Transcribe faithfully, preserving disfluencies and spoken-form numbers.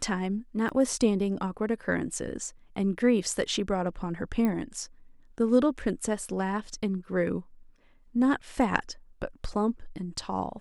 time, notwithstanding awkward occurrences and griefs that she brought upon her parents, the little princess laughed and grew, not fat, but plump and tall.